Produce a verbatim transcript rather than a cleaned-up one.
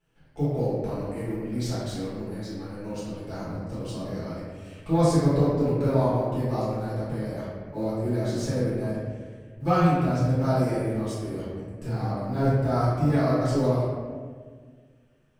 kokoonpano edun lisäksi on mun ensimmäinen nostoni tähän ottelusarjaan. Eli klassikot ottelut pelaamaan keväällä näitä pelejä ovat yleensä selvinneet vähintään sinne välierin asti. Tää näyttää tie aika suoraan